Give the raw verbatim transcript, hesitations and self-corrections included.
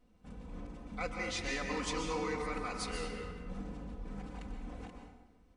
Отлично, я получил новую информацию.